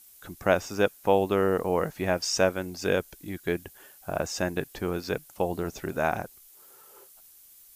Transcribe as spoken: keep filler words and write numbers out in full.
compressed zip folder, or if you have seven zip, you could uh, send it to a zip folder through that.